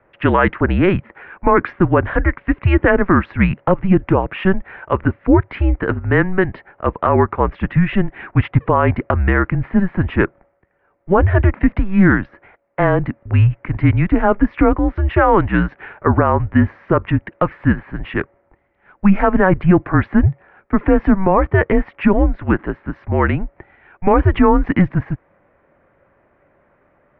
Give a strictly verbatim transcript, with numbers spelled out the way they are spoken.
July twenty-eighth marks the one hundred fiftieth anniversary of the adoption of the fourteenth Amendment of our Constitution, which defined American citizenship. one hundred fifty years, and we continue to have the struggles and challenges around this subject of citizenship. We have an ideal person, Professor Martha S. Jones, with us this morning. Martha Jones is the